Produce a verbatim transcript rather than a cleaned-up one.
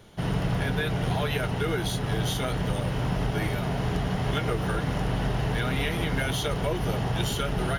And then all you have to do is, is set the, the uh, window curtain. You know, you ain't even got to set both of them. Just set the right